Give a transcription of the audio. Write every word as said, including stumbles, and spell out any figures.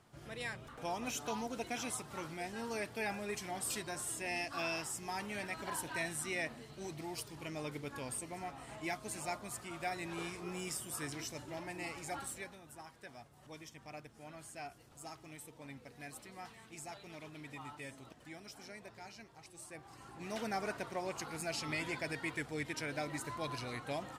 Marijan. Pa ono što mogu da kažem da se promenilo je, to je moj ličan osjećaj da se uh, smanjuje neka vrsta tenzije u društvu prema L G B T osobama, iako se zakonski i dalje ni, nisu se izvršile promene i zato su jedan od zahteva godišnje parade ponosa zakon o istopolnim partnerstvima i zakon o rodnom identitetu. I ono što želim da kažem, a što se mnogo navrata provlače kroz naše medije kada pitaju političare da li biste podržali to,